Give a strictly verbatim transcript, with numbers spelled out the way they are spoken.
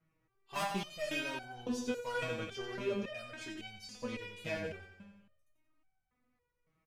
Hockey Canada rules define the majority of the amateur games played in Canada.